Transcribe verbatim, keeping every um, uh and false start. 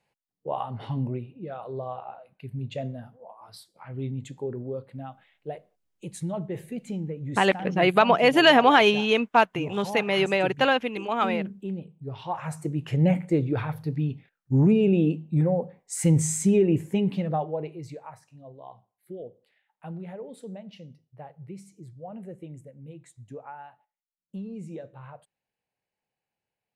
Well, I'm hungry. Ya Allah, give me Jannah. I really need to go to work now. Like, it's not befitting that you vale, pues ahí vamos, ese lo dejamos ahí empate, no sé, medio medio, ahorita lo definimos a ver. In it. Your heart has to be connected, you have to be really, you know, sincerely thinking about what it is you're asking Allah for. And we had also mentioned that this is one of the things that makes dua easier perhaps